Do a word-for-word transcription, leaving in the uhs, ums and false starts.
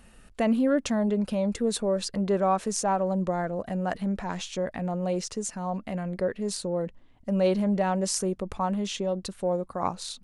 Then he returned and came to his horse, and did off his saddle and bridle, and let him pasture, and unlaced his helm, and ungirt his sword, and laid him down to sleep upon his shield tofore the cross.